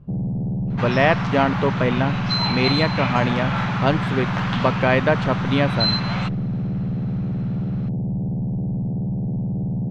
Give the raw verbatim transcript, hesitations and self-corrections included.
ਵਲੈਤ ਜਾਣ ਤੋਂ ਪਹਿਲਾਂ ਮੇਰੀਆਂ ਕਹਾਣੀਆਂ ਹੰਸ ਵਿੱਚ ਬਾਕਾਇਦਾ ਛਪਦੀਆਂ ਸਨ.